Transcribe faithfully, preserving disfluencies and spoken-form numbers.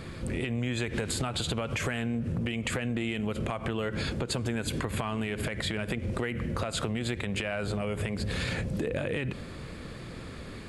in music that's not just about trend, being trendy and what's popular, but something that profoundly affects you. And I think great classical music and jazz and other things, it